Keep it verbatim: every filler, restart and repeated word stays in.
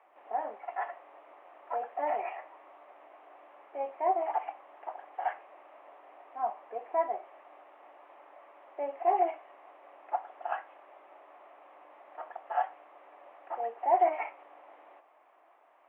Oh. Big feather. Big feather. Oh, big feather. Big feather. Big feather.